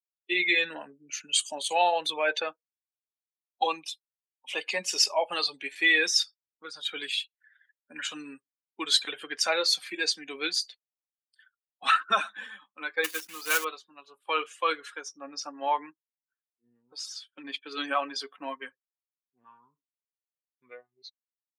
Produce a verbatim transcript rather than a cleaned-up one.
gehen und ein schönes Croissant und so weiter. Und vielleicht kennst du es auch, wenn da so ein Buffet ist. Du willst natürlich, wenn du schon gutes Geld dafür gezahlt hast, so viel essen, wie du willst. Und dann kann ich das nur selber, dass man also voll, voll gefressen dann ist am Morgen. Das finde ich persönlich auch nicht so knorke. Ja.